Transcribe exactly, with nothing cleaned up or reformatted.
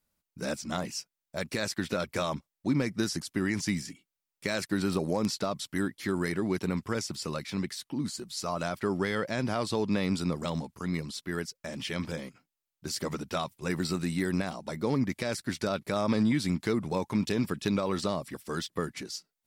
That's nice. At Caskers dot com, we make this experience easy. Caskers is a one-stop spirit curator with an impressive selection of exclusive, sought-after, rare, and household names in the realm of premium spirits and champagne. Discover the top flavors of the year now by going to Caskers dot com and using code welcome ten for ten dollars off your first purchase.